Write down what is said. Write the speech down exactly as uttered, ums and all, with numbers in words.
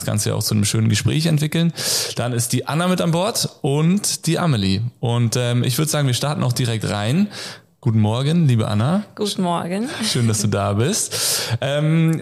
das Ganze ja auch zu einem schönen Gespräch entwickeln. Dann ist die Anna mit an Bord und die Amelie. Und ähm, ich würde sagen, wir starten auch direkt rein. Guten Morgen, liebe Anna. Guten Morgen. Schön, dass du da bist. Ähm,